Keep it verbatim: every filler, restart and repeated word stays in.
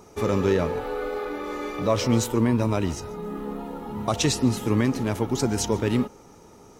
Fără îndoială, dar și un instrument de analiză. Acest instrument ne-a făcut să descoperim